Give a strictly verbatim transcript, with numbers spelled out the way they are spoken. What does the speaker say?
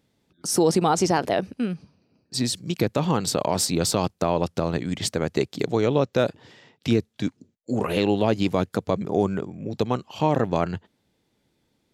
suosimaan sisältöön. Mm. Siis mikä tahansa asia saattaa olla tällainen yhdistävä tekijä. Voi olla, että tietty urheilulaji vaikkapa on muutaman harvan